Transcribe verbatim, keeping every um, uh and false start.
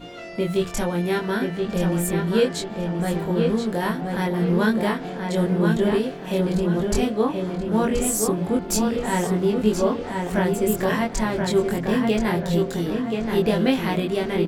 ni Victor Wanyama, Dennis Oliech, Michael Lunga, Alan Wanga, John Wanduri, Henry Motego, Morris Sunguti, Alan Vigo, Francis Kahata, Joe Kadenge na Kiki. Ida mehareria na